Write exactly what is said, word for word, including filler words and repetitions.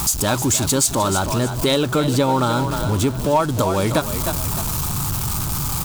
त्या कुशीच्या स्टॉलांतल्या तेलकट जेवणान म्हजें पोट धवळटा.